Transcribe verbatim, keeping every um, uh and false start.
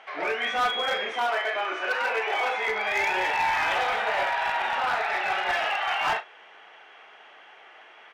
ஒரு விசா கூட மின்சார கட்டணம் செலுத்த வேண்டிய அவசியமில்லை என்று